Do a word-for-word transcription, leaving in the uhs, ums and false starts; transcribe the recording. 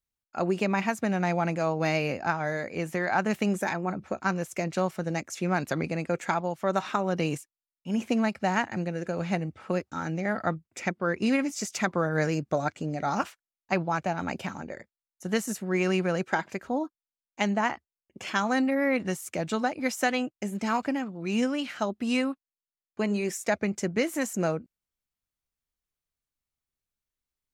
a weekend my husband and I want to go away? Or is there other things that I want to put on the schedule for the next few months? Are we going to go travel for the holidays? Anything like that, I'm going to go ahead and put on there, or temporary, even if it's just temporarily blocking it off. I want that on my calendar. So this is really, really practical. And that calendar, the schedule that you're setting, is now going to really help you when you step into business mode.